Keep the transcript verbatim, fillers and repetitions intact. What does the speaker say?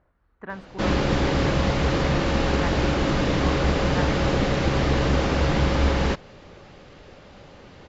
transcurrió.